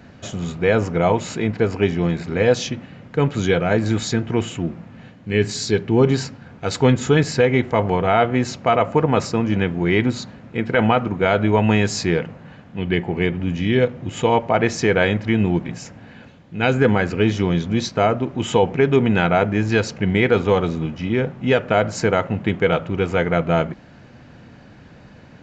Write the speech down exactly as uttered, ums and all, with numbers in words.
dos dez graus entre as regiões leste, Campos Gerais e o centro-sul. Nesses setores, as condições seguem favoráveis para a formação de nevoeiros entre a madrugada e o amanhecer. No decorrer do dia, o sol aparecerá entre nuvens. Nas demais regiões do estado, o sol predominará desde as primeiras horas do dia e à tarde será com temperaturas agradáveis.